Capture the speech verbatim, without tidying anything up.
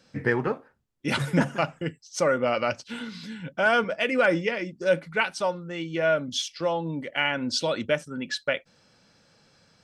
build up. Yeah, no, sorry about that. Um, anyway, yeah, uh, congrats on the um, strong and slightly better than expected